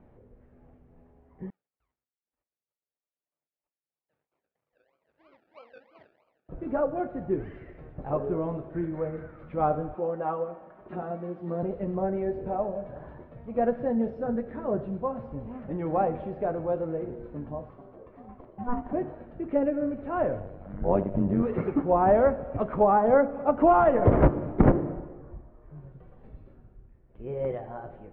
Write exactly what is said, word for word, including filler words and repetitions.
You got work to do. Out there on the freeway, driving for an hour. Time is money and money is power. You gotta send your son to college in Boston. And your wife, she's gotta weather ladies from Boston. But you can't even retire. All you can do is acquire, acquire, acquire. Get off your